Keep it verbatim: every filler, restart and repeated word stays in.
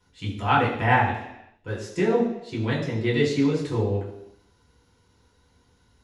She thought it bad, but still she went and did as she was told.